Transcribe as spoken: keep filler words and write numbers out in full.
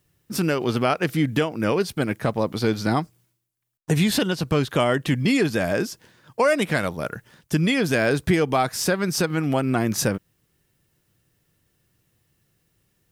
So note was about, if you don't know, it's been a couple episodes now. If you send us a postcard to Neozaz, or any kind of letter, to Neozaz, P O Box seven seven one nine seven.